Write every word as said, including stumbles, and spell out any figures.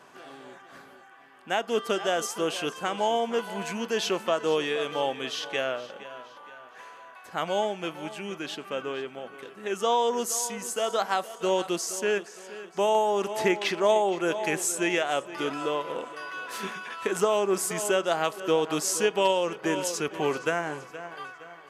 نه دوتا دستاشو، تمام وجودشو فدای امامش کرد. تمام وجودشو فدای امام کرد. هزار و سیصد و هفتاد و سه بار تکرار قصه عبدالله، هزار و سیصد و هفتاد و سه بار دل سپردن.